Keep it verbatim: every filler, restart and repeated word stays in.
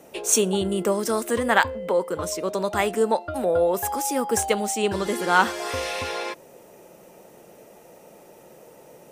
死人に同情するなら僕の仕事の待遇ももう少し良くしてほしいものですが。